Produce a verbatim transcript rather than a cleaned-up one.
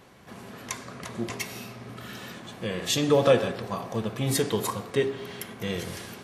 えー、振動を与えたりとか、こういったピンセットを使って、えー